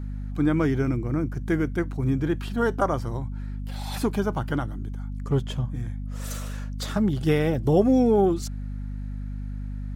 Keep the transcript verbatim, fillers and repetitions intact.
분야 뭐 이러는 거는 그때그때 본인들의 필요에 따라서 계속해서 바뀌어 나갑니다. 그렇죠. 예. 참 이게 너무